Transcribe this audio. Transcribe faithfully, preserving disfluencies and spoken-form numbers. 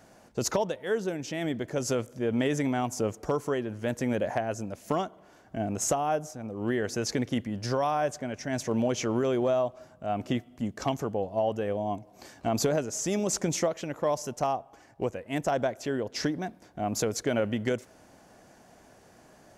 So it's called the Airzone chamois because of the amazing amounts of perforated venting that it has in the front and the sides and the rear. So it's going to keep you dry, it's going to transfer moisture really well, um, keep you comfortable all day long. Um, so it has a seamless construction across the top with an antibacterial treatment, um, so it's going to be good.